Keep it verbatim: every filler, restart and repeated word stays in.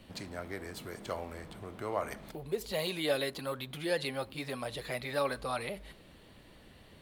ကြီးညာခဲ့တယ်ဆိုတဲ့အကြောင်းလည်းကျွန်တော်ပြောပါတယ်ဟို Miss Jan Lee ကလည်းကျွန်တော်ဒီဒုတိယအကြိမ်မြောက်ခီးစဉ်မှာရခိုင်ဒေသကိုလည်းသွားတယ်